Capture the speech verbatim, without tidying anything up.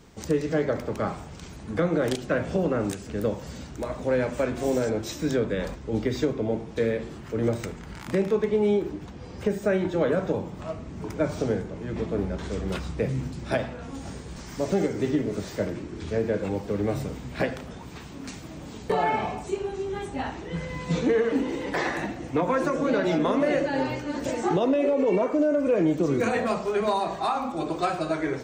政治改革とかガンガン行きたい方なんですけど、まあ、これやっぱり党内の秩序でお受けしようと思っております。伝統的に決算委員長は野党が務めるということになっておりまして、はい、まあ、とにかくできることをしっかりやりたいと思っております。はい。中井さん、これ何、豆豆がもうなくなるぐらい似とる。違います、それはあんこと化しただけです。